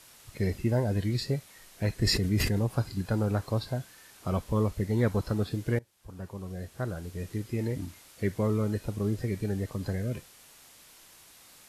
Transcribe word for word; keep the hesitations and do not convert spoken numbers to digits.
que decidan adherirse a este servicio, ¿no? Facilitando las cosas a los pueblos pequeños, apostando siempre por la economía de escala. Ni que decir tiene, hay pueblos en esta provincia que tienen diez contenedores.